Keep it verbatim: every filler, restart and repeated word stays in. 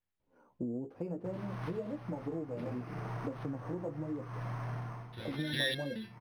وطحينة تاني هي مش مضروبة يعني، بس مخلوطة بمَيّة، بحيث إن هي مَيّة مَيّة.